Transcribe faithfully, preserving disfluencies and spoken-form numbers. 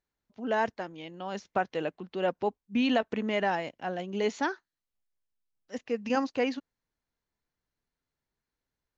Popular también, ¿no? Es parte de la cultura pop. Vi la primera eh, a la inglesa. Es que digamos que ahí